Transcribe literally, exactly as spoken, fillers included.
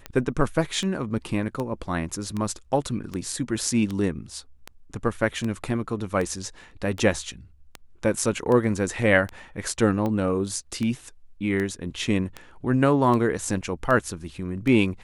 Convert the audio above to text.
that the perfection of mechanical appliances must ultimately supersede limbs, the perfection of chemical devices, digestion, that such organs as hair, external nose, teeth, ears, and chin were no longer essential parts of the human being,